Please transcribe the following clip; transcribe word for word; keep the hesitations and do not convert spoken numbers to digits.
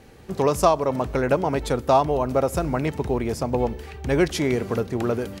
துளசாபுரம் மக்களிடம் அமைச்சர் தாமோ அன்பரசன் மன்னிப்பு கோரிய சம்பவம் நெகிழ்ச்சியை ஏற்படுத்தியுள்ளது.